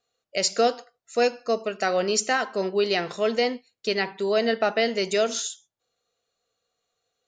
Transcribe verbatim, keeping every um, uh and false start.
Scott fue coprotagonista con William Holden, quien actuó en el papel de George.